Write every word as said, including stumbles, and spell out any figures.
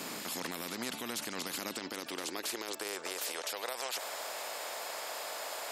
Jornada de miércoles que nos dejará temperaturas máximas de dieciocho grados.